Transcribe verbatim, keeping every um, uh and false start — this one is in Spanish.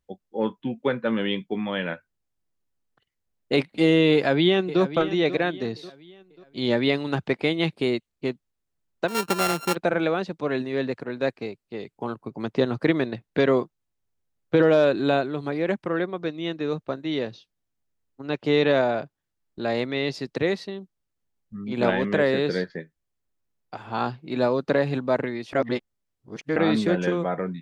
O, o tú cuéntame bien cómo era. Eh, eh, habían dos pandillas grandes y habían unas pequeñas que, que también tomaron cierta relevancia por el nivel de crueldad que, que con los que cometían los crímenes, pero, pero la- la- los mayores problemas venían de dos pandillas, una que era la M S trece y la La otra es, M S trece. ajá, y la otra es el Barrio dieciocho. El Barrio Ándale, el dieciocho, barro